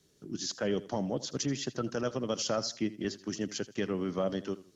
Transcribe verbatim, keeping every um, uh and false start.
uzyskają pomoc. Oczywiście ten telefon warszawski jest później przekierowywany tu